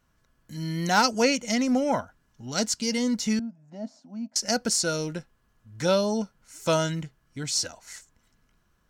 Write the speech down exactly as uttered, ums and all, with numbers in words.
not wait anymore. Let's get into this week's episode. Go fund yourself.